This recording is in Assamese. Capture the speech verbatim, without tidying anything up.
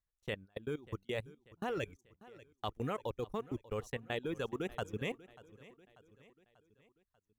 চেন্নাইলৈ উভতি আহি ভাল লাগিছে। আপোনাৰ অটোখন উত্তৰ চেন্নাইলৈ যাবলৈ সাজুনে?